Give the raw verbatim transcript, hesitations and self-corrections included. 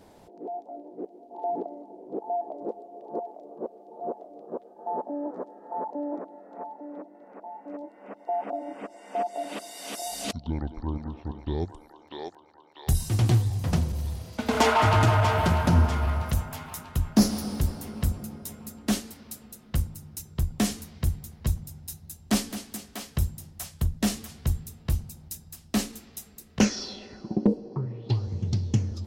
You got a trailer for dub? Dub?